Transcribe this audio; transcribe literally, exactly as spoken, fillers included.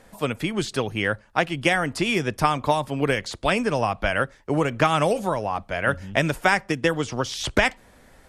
if he was still here, I could guarantee you that Tom Coughlin would have explained it a lot better. It would have gone over a lot better. Mm-hmm. And the fact that there was respect